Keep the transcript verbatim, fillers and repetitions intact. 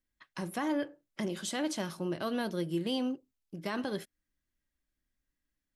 אבל אני חושבת שאנחנו מאוד מאוד רגילים, גם ברפואה,